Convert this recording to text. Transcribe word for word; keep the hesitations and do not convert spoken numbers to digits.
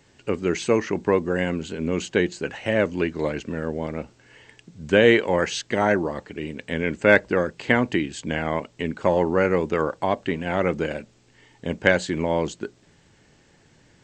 of their social programs in those states that have legalized marijuana, they are skyrocketing. And in fact, there are counties now in Colorado that are opting out of that and passing laws that